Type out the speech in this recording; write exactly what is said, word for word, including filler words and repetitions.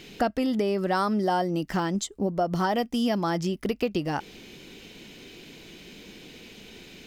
ಕಪಿಲ್ ದೇವ್ ರಾಮ್ ಲಾಲ್ ನಿಖಾಂಜ್ ಒಬ್ಬ ಭಾರತೀಯ ಮಾಜಿ ಕ್ರಿಕೆಟಿಗ.